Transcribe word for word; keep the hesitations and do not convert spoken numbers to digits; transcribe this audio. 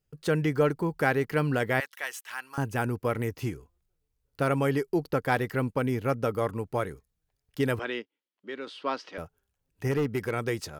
चण्डीगढको कार्यक्रम लगायतका स्थानमा जानुपर्ने थियो, तर मैले उक्त कार्यक्रम पनि रद्द गर्नुपऱ्यो किनभने मेरो स्वास्थ्य धेरै बिग्रँदैछ।